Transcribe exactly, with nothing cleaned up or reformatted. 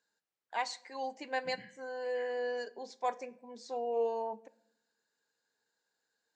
Acho que ultimamente eh, o Sporting começou